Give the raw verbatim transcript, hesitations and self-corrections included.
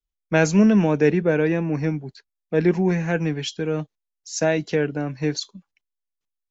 مضمون مادری برایم مهم بود ولی روح هر نوشته را سعی کردم حفظ کنم.